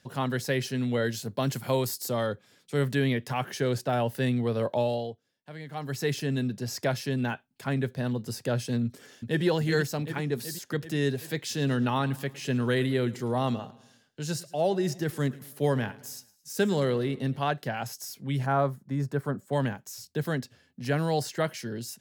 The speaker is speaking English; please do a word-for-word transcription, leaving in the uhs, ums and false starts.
conversation where just a bunch of hosts are sort of doing a talk show style thing where they're all having a conversation and a discussion, that kind of panel discussion. Maybe you'll hear some kind of scripted fiction or nonfiction radio drama. There's just all these different formats. Similarly, in podcasts, we have these different formats, different general structures